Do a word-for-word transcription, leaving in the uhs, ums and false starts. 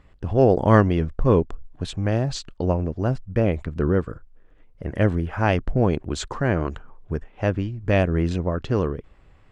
The whole army of Pope was massed along the left bank of the river, and every high point was crowned with heavy batteries of artillery.